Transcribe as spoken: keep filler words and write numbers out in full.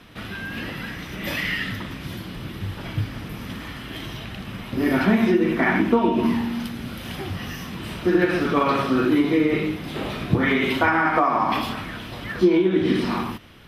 那个孩子的感动，这个时候是应该为达到监狱去唱。